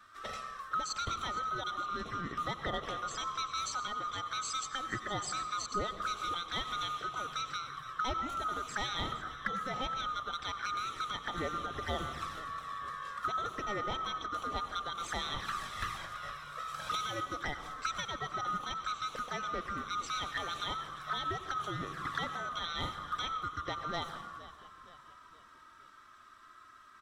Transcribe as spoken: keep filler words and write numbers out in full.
Meski dikasih yang diberikan pada konsep T V sangat mengerti sistem vibrasi dan dihilangkan dengan True T V. Tapi menurut saya, perubahan yang memberikan ini tidak terjadi betul. Lalu pengalaman kebutuhan pribadi saya. Menentukan, kita dapat menemukan T V bukan bagi fungsi yang halangan, namun tertentu atau kaya, dan tidak uang.